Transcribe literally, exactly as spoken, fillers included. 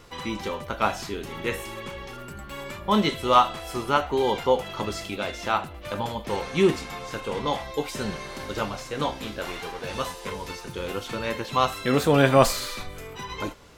理事長高橋修人です。本日はスザクオート株式会社山本裕二社長のオフィスにお邪魔してのインタビューでございます。山本社長、よろしくお願いいたします。よろしくお願いします。はい、